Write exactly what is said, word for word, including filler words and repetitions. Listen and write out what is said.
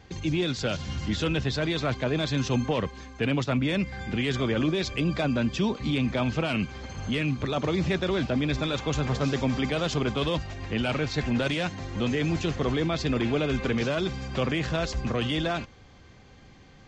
y Bielsa, y son necesarias las cadenas en Somport. Tenemos también riesgo de aludes en Candanchú y en Canfrán. Y en la provincia de Teruel también están las cosas bastante complicadas, sobre todo en la red secundaria, donde hay muchos problemas en Orihuela del Tremedal, Torrijas, Royela.